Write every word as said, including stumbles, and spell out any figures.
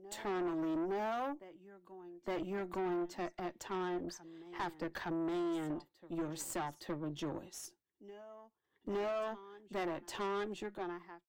internally know that you're going to, that you're going to at times have to command yourself to rejoice. Know Know that at times you're going to have